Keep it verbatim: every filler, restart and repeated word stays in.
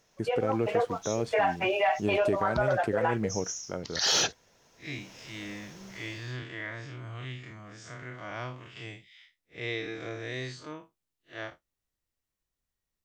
esperar los resultados y, y el que gane, que gane el mejor, la verdad. Y sí, eso que hace mejor y que no está preparado porque eh, detrás de esto ya